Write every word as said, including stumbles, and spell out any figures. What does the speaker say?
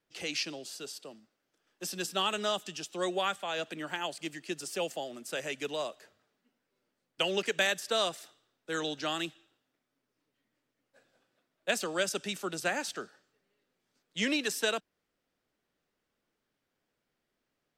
educational system. Listen, it's not enough to just throw Wi-Fi up in your house, give your kids a cell phone and say, hey, good luck. Don't look at bad stuff there, little Johnny. That's a recipe for disaster. You need to set up